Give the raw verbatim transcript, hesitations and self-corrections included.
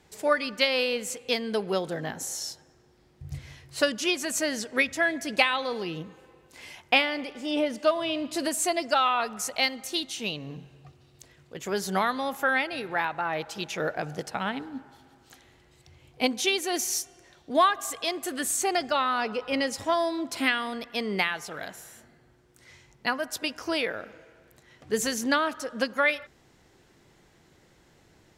forty days in the wilderness. So Jesus has returned to Galilee, and he is going to the synagogues and teaching, which was normal for any rabbi teacher of the time. And Jesus walks into the synagogue in his hometown in Nazareth. Now let's be clear, this is not the great